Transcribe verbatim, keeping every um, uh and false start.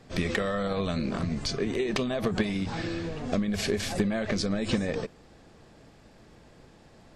be a girl, and, and it'll never be. I mean, if, if the Americans are making it,